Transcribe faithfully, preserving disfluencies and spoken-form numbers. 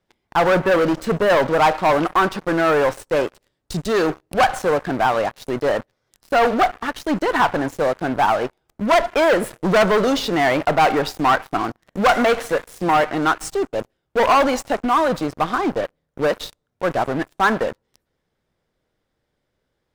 our ability to build what I call an entrepreneurial state, to do what Silicon Valley actually did. So what actually did happen in Silicon Valley? What is revolutionary about your smartphone? What makes it smart and not stupid? Well, all these technologies behind it, which were government funded.